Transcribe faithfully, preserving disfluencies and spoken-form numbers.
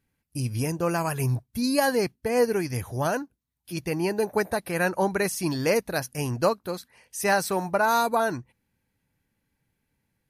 Y viendo la valentía de Pedro y de Juan, y teniendo en cuenta que eran hombres sin letras e indoctos, se asombraban